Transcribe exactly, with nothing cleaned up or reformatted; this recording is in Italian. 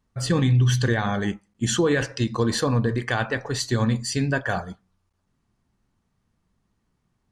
Azioni industriali, i suoi articoli sono dedicati a questioni sindacali.